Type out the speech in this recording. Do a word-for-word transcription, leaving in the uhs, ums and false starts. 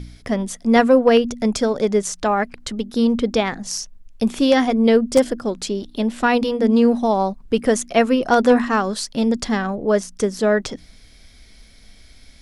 Never wait until it is dark to begin to dance. Anthea had no difficulty in finding the new hall because every other house in the town was deserted.